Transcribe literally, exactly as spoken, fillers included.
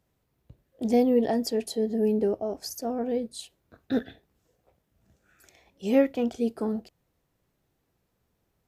Then we'll enter to the window of storage. Here you can click on